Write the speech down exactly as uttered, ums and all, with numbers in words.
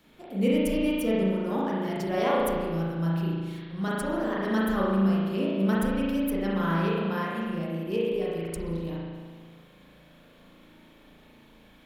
Nĩ rĩteithĩtie andũ mũno na njĩra ya ũtegi wa thamaki. Matũũra na mataũni maingĩ nĩ mateithĩkĩte na maĩ ma iria rĩrĩ rĩa Victoria.